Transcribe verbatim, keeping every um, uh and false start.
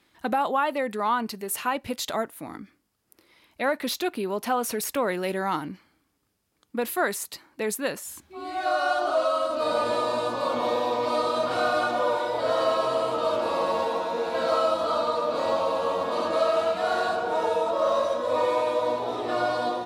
about why they're drawn to this high-pitched art form. Erika Stucki will tell us her story later on. But first, there's this.